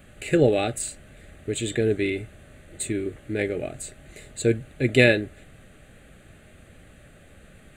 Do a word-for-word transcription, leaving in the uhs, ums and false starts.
kilowatts, which is going to be two megawatts. So again,